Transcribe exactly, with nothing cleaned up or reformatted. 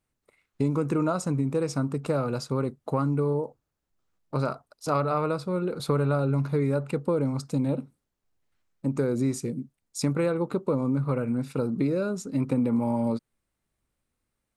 Y encontré una bastante interesante que habla sobre cuándo, o sea, ahora habla sobre, sobre la longevidad que podremos tener. Entonces dice, siempre hay algo que podemos mejorar en nuestras vidas, entendemos